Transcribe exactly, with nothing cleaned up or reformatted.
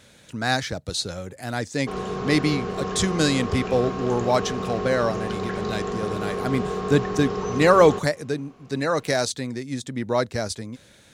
MASH episode, and I think maybe uh, two million people were watching Colbert on any given night the other night. I mean, the the narrow the the narrow casting that used to be broadcasting